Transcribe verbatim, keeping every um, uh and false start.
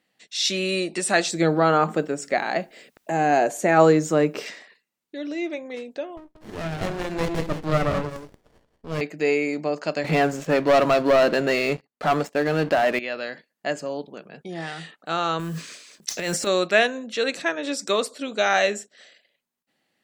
she decides she's going to run off with this guy. Uh, Sally's like, you're leaving me, don't. Yeah. And then they make a blood oath. Like, they both cut their hands and say, blood on my blood, and they promise they're going to die together as old women. Yeah. Um, and so then Jilly kind of just goes through guys,